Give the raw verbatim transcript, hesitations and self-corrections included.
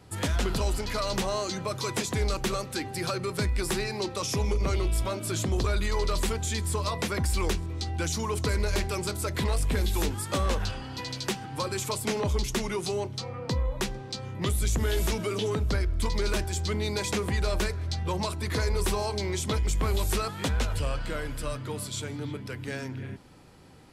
Mit tausend Kilometer pro Stunde überkreuz ich den Atlantik. Die halbe Welt gesehen und das schon mit neunundzwanzig. Morelli oder Fidschi zur Abwechslung. Der Schulhof deiner Eltern, selbst der Knast kennt uns. uh. Weil ich fast nur noch im Studio wohn, müsste ich mir ein Double holen, Babe. Tut mir leid, ich bin die Nächte wieder weg. Doch mach dir keine Sorgen, ich meld mich bei WhatsApp. Tag ein, Tag aus, ich hänge mit der Gang.